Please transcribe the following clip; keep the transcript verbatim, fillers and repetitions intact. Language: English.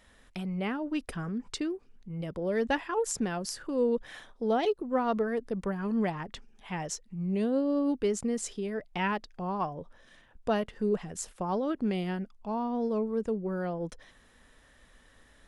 And now we come to Nibbler the house mouse, who, like Robert the brown rat, has no business here at all, but who has followed man all over the world.